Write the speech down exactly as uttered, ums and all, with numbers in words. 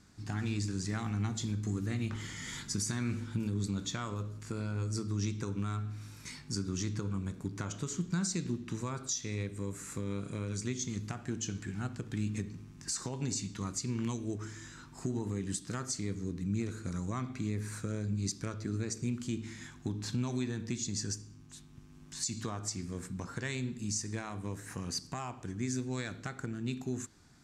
Дания изразяване, начин на поведение съвсем не означават а, задължителна, задължителна мекота. Що се отнася до това, че в а, различни етапи от шампионата при е, сходни ситуации, много хубава илюстрация, Владимир Харалампиев а, ни изпратил две снимки от много идентични с ситуации в Бахрейн и сега в СПА, преди завоя, атака на Ников.